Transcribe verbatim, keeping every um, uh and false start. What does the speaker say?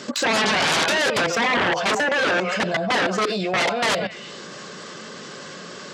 所以因为有时候我还是会有可能会有一些意外，因为